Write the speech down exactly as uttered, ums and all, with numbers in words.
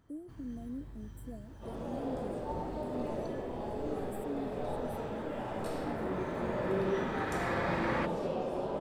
E हमनायनि ओंथिया